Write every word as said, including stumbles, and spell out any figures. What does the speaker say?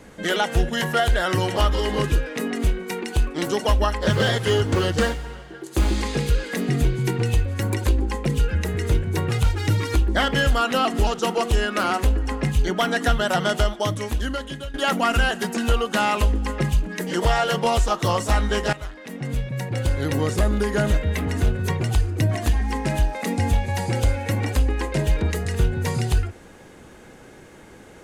Ila fuku ife nelo mago mojo. Njokwa kwa ebe ke preje. Ebi mana kwa ojobo ke na alu. Igbanye kamera mebe mkpọtụ. Imegide ndị akwa red tinyelu galu. Iwale bossa ko sande Ghana. Iwo sande Ghana.